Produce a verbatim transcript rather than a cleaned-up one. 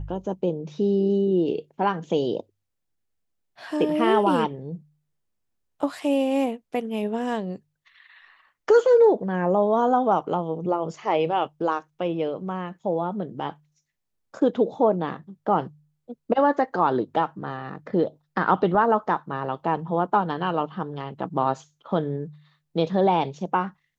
ก็จะเป็นที่ฝรั่งเศสเฮ้สิบห้ายวันโอเคเป็นไงบ้างก็สนุกนะเราว่าเราแบบเราเราใช้แบบรักไปเยอะมากเพราะว่าเหมือนแบบคือทุกคนอ่ะก่อนไม่ว่าจะก่อนหรือกลับมาคืออ่ะเอาเป็นว่าเรากลับมาแล้วกันเพราะว่าตอนนั้นอ่ะเราทำงานกับบอสคนเนเธอร์แลนด์ใช่ปะ